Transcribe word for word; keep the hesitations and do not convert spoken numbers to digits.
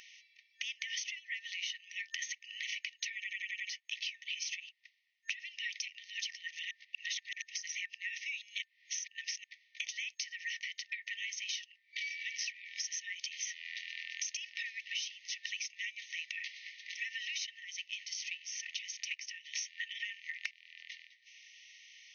The Industrial Revolution marked a significant turn in human history, driven by technological advancements. It led to the rapid urbanization of once rural societies. Steam-powered machines replaced manual labor, revolutionizing industries such as textiles and ironwork.